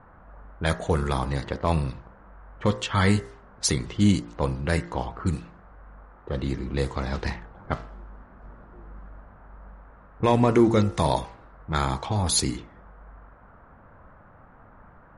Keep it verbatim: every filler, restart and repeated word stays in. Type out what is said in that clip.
และคนเราเนี่ยจะต้องชดใช้สิ่งที่ตนได้ก่อขึ้นจะดีหรือเลวก็แล้วแต่ครับเรามาดูกันต่อมาข้อสี่